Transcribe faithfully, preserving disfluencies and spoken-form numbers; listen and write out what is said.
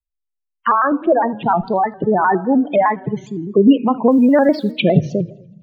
Ha anche lanciato altri album e altri singoli, ma con minore successo.